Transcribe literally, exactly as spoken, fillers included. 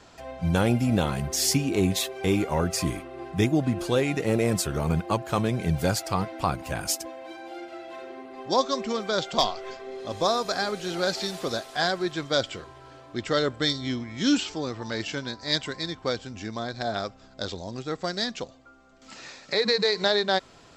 ninety-nine C H A R T. They will be played and answered on an upcoming Invest Talk podcast. Welcome to Invest Talk, above average investing for the average investor. We try to bring you useful information and answer any questions you might have, as long as they're financial. eight eight eight, nine nine